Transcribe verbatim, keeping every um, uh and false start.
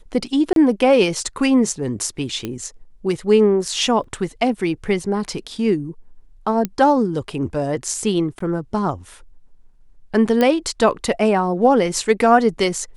that even the gayest Queensland species, with wings shot with every prismatic hue, are dull-looking birds seen from above. And the late Doctor A R Wallace regarded this